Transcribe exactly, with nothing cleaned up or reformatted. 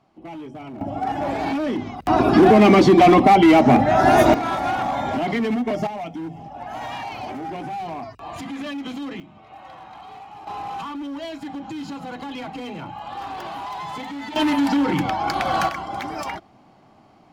Kali sana. Hey, mko na mashindano kali hapa. Lakini mko sawa tu. Mko sawa. Sikizeni vizuri. Hamuwezi kutisha serikali ya Kenya. Sikizeni vizuri.